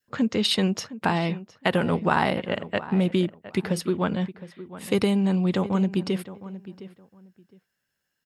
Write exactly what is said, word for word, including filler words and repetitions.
conditioned by, I don't know why, uh, maybe because we want to fit in and we don't want to be different.